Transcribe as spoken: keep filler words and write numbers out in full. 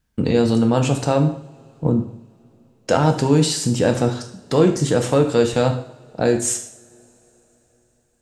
eher so eine Mannschaft haben. Und dadurch sind die einfach deutlich erfolgreicher als